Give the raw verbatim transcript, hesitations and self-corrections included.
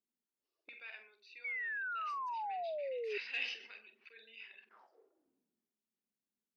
Über Emotionen lassen sich Menschen viel zu leicht manipulieren.